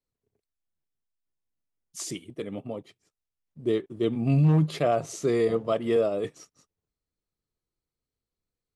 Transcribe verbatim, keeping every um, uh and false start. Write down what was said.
Sí, tenemos mochis. De, de muchas eh, variedades.